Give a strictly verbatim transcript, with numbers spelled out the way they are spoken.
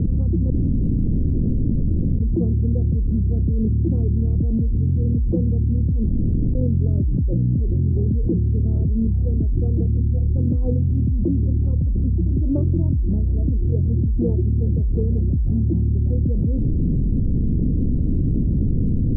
In der Flüssen war wenig Zeit mehr, aber musste sehen, ich wenn der Flug kann stehen bleiben. Wenn ich Text lese, ist gerade nicht der mehr Standard. Ich werde dann mal einen guten Beat und frag, ob ich den gemacht habe. Manchmal ist der wirklich nervig und auch so nicht. Das geht ja wirklich.